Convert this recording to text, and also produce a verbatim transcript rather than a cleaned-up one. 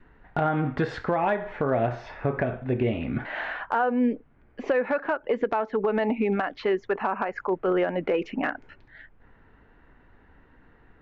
Um, describe for us Hookup the game. Um, so Hookup is about a woman who matches with her high school bully on a dating app.